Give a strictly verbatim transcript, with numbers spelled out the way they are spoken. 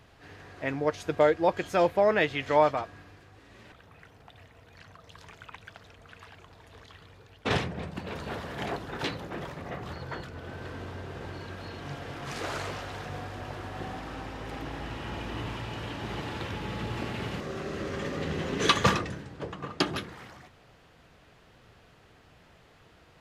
and watch the boat lock itself on as you drive up.